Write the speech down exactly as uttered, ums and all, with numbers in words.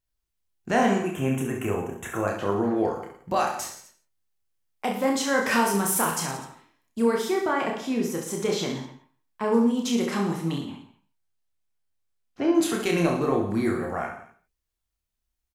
Then we came to the guild to collect our reward, but... Adventurer Kazuma Sato, you are hereby accused of sedition. I will need you to come with me. Things were getting a little weird around.